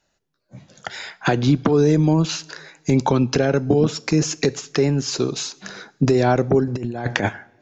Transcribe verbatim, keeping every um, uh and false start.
Allí podemos encontrar bosques extensos de árbol de laca.